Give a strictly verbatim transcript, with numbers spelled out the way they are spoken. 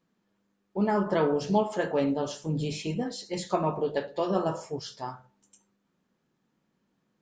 Un altre ús molt freqüent dels fungicides és com a protector de la fusta.